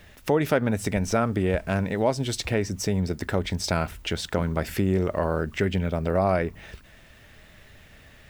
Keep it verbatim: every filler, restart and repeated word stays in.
forty-five minutes against Zambia, and it wasn't just a case, it seems, of the coaching staff just going by feel or judging it on their eye.